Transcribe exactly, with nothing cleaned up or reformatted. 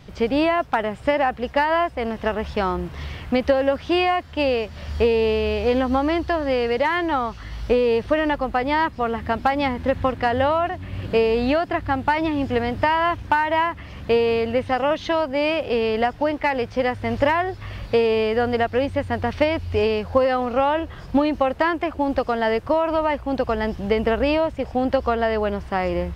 Lechería para ser aplicadas en nuestra región. Metodología que eh, en los momentos de verano eh, fueron acompañadas por las campañas de estrés por calor eh, y otras campañas implementadas para eh, el desarrollo de eh, la cuenca lechera central, eh, donde la provincia de Santa Fe eh, juega un rol muy importante junto con la de Córdoba y junto con la de Entre Ríos y junto con la de Buenos Aires.